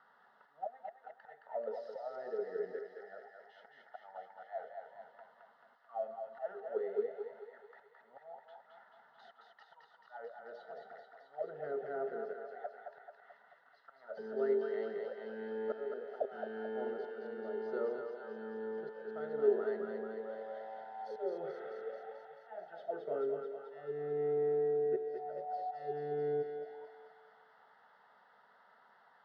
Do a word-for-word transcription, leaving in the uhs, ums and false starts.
on the side of your index finger, kind of like that. Um, that way, you won't out this way. What will have happens is you have a slight angle, rather than flat on the string like so, just a tiny little angle. So, just work on